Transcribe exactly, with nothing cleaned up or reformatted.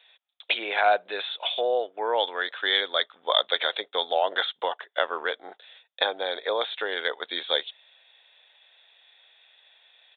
he had this whole world where he created like like I think the longest book ever written, and then illustrated it with these like